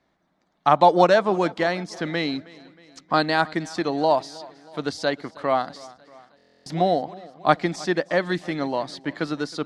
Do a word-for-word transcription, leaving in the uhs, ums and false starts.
Uh, but whatever were gains to me, I now consider loss for the sake of Christ. More, I consider everything a loss because of the